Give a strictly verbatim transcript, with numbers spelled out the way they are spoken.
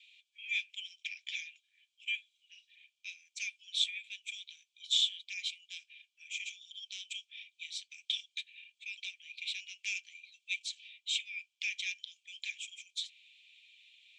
永远不能打开了。所以我们呃在我们十月份做的一次大型的呃学术活动当中，也是把 talk 放到了一个相当大的一个位置，希望大家能勇敢说出自己。